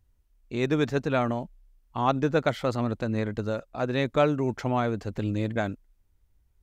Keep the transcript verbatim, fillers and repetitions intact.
ഏത് വിധത്തിലാണോ ആദ്യത്തെ കർഷക സമരത്തെ നേരിട്ടത് അതിനേക്കാൾ രൂക്ഷമായ വിധത്തിൽ നേരിടാൻ